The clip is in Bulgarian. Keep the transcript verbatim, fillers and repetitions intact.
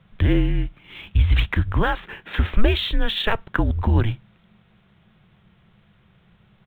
Бе, извика глас със смешна шапка отгоре.